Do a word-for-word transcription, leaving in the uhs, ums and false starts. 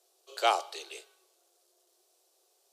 păcatele.